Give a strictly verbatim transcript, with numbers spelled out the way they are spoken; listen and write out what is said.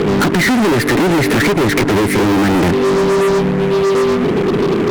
a pesar de las terribles tragedias que padece la humanidad.